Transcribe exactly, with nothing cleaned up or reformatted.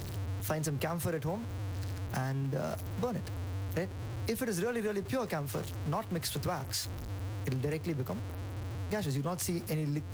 find some camphor at home and uh, burn it, right? If it is really, really pure camphor, not mixed with wax, it will directly become gaseous. You will not see any li